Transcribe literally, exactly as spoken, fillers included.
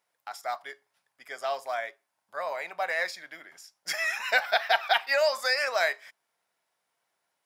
I stopped it because I was like, bro, ain't nobody asked you to do this. You know what I'm saying? Like,